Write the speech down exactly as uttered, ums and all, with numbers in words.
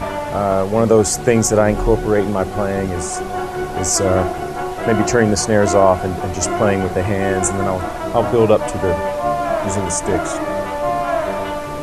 Uh, one of those things that I incorporate in my playing is, is uh, maybe turning the snares off and, and just playing with the hands, and then I'll, I'll build up to the using the sticks.